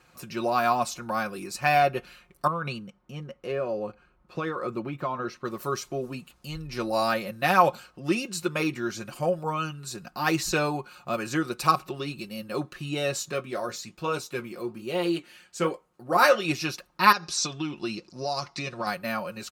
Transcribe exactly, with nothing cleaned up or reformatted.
to July, Austin Riley has had, earning N L Player of the Week honors for the first full week in July, and now leads the majors in home runs and I S O, um, as they're the top of the league in, in O P S, W R C plus, W O B A. So Riley is just absolutely locked in right now and is